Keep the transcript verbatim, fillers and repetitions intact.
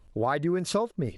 Why do you insult me?